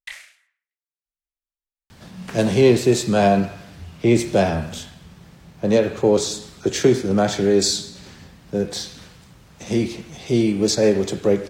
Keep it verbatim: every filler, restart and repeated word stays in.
And here's this man, he's bound. And yet, of course, the truth of the matter is that he he was able to break